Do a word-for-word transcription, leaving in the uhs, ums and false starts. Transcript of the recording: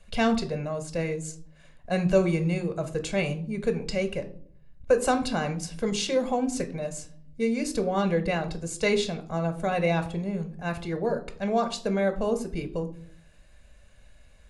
counted in those days, and though you knew of the train, you couldn't take it. But sometimes, from sheer homesickness, you used to wander down to the station on a Friday afternoon after your work and watch the Mariposa people